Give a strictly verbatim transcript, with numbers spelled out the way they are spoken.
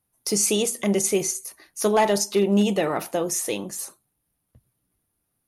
to cease and desist, so let us do neither of those things.